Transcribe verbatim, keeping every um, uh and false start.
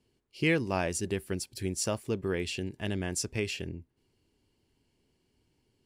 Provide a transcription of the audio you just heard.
Here lies the difference between self-liberation and emancipation.